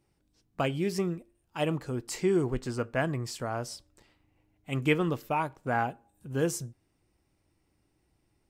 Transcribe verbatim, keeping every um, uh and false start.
By using item code two, which is a bending stress, and given the fact that this